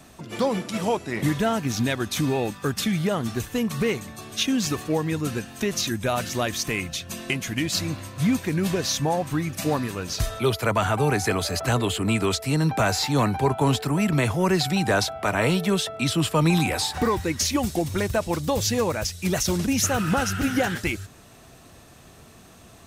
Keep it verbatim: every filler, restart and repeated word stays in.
Don Quixote. Your dog is never too old or too young to think big. Choose the formula that fits your dog's life stage. Introducing Eukanuba Small Breed Formulas. Los trabajadores de los Estados Unidos tienen pasión por construir mejores vidas para ellos y sus familias. Protección completa por doce horas y la sonrisa más brillante.